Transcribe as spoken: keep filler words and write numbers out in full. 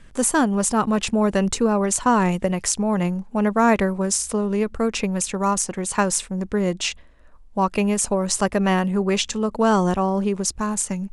The sun was not much more than two hours high the next morning when a rider was slowly approaching Mister Rossiter's house from the bridge, walking his horse like a man who wished to look well at all he was passing.